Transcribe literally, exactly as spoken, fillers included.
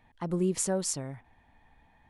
I believe so, sir.